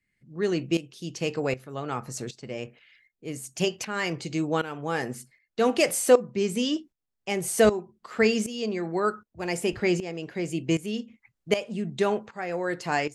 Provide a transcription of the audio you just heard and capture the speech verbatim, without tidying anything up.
really big key takeaway for loan officers today is take time to do one-on-ones. Don't get so busy and so crazy in your work. When I say crazy, I mean crazy busy, that you don't prioritize